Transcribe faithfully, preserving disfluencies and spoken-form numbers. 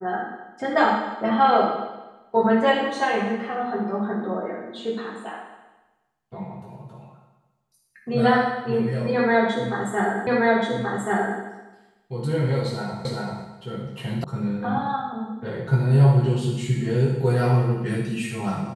呃，真的。然后我们在路上也是看到很多很多人去爬山。懂了，懂了，懂了。你呢？那你有没有？你有没有去爬山？你有没有去爬山？我这边没有山，山就全可能啊，对，可能要不就是去别的国家或者说别的地区玩吧。